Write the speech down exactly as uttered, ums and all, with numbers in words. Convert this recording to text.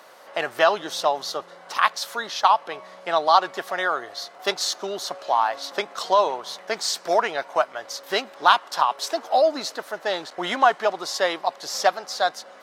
and avail yourselves of tax-free shopping in a lot of different areas. Think school supplies, think clothes, think sporting equipment, think laptops, think all these different things where you might be able to save up to seven cents